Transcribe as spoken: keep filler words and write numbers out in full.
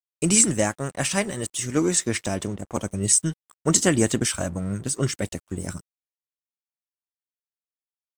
In diesen Werken erscheinen eine psychologische Gestaltung der Protagonisten und detaillierte Beschreibungen des Unspektakulären.